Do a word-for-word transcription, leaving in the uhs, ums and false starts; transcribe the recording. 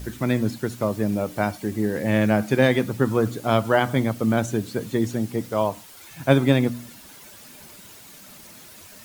Church, my name is Chris Causey. I'm the pastor here, and uh, today I get the privilege of wrapping up a message that Jason kicked off at the beginning of